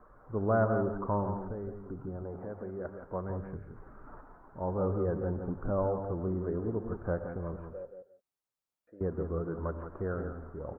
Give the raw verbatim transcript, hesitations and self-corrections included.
The latter, with calm face, began a heavy explanation, although he had been compelled to leave a little protection on steps he had devoted much care and skill.